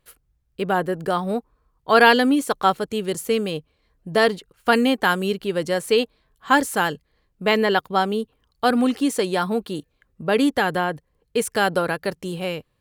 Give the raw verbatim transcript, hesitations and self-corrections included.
عبادت گاہوں اور عالمی ثقافتی ورثے میں درج فن تعمیر کی وجہ سے ہر سال بین الاقوامی اور ملکی سیاحوں کی بڑی تعداد اس کا دورہ کرتی ہے ۔